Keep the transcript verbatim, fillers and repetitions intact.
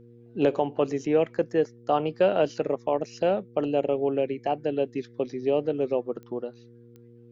La composició arquitectònica es reforça per la regularitat de les disposicions de les obertures.